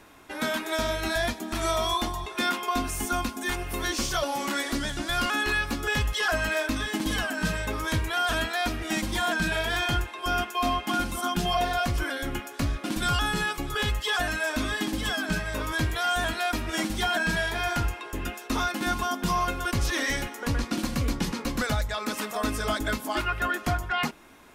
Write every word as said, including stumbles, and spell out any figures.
Like them fat.